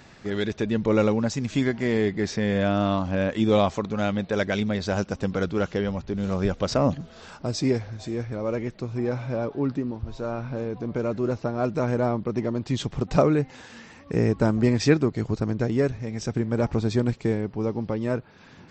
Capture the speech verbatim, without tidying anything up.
Que ver este tiempo en la laguna significa que, que se ha eh, ido afortunadamente a la calima y esas altas temperaturas que habíamos tenido en los días pasados. Así es, así es. La verdad que estos días eh, últimos, esas eh, temperaturas tan altas eran prácticamente insoportables. Eh, también es cierto que justamente ayer, en esas primeras procesiones que pude acompañar,